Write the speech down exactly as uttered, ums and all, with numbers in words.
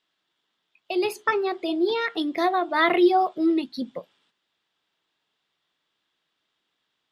El España tenía en cada barrio un equipo.